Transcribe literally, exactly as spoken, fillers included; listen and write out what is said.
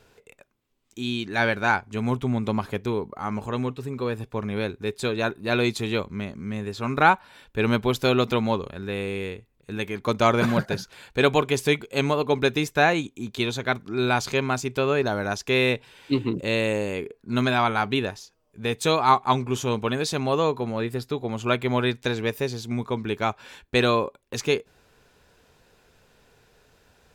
Y la verdad, yo he muerto un montón más que tú. A lo mejor he muerto cinco veces por nivel. De hecho, ya, ya lo he dicho yo. Me, me deshonra, pero me he puesto el otro modo, el de el de que el contador de muertes. Pero porque estoy en modo completista y, y quiero sacar las gemas y todo. Y la verdad es que uh-huh. eh, no me daban las vidas. De hecho, a, a incluso poniendo ese modo, como dices tú, como solo hay que morir tres veces, es muy complicado. Pero es que...